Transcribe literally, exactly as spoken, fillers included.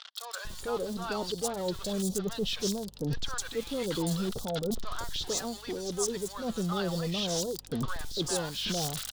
Coda has got the dials pointing to the fifth dimension. Eternity, he called it. So actually, I believe it's nothing more than annihilation. The Grand Smash.